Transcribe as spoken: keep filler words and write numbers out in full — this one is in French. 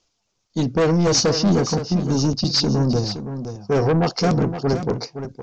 Il permit à sa fille d'accomplir des études secondaires, fait remarquable pour l'époque.